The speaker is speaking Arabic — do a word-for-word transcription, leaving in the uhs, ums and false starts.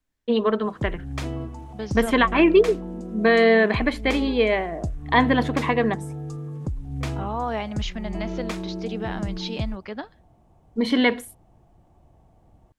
تاني برضو مختلف. بس في بالظبط. العادي ب- بحب اشتري، آه، انزل اشوف الحاجه بنفسي. اه يعني مش من الناس اللي بتشتري بقى من شي ان وكده. مش اللبس.